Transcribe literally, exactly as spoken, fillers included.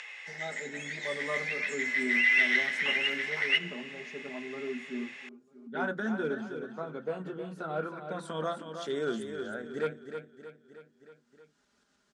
Sonra edindiğim anılarımı özlüyorum. Yani ben aslında onu özlemiyorum da onunla yaşadığım anıları özlüyorum. Yani ben de öyle düşünüyorum kanka. Bence bir insan ayrıldıktan sonra şeyi özlüyor ya. Direkt direkt direkt direkt direkt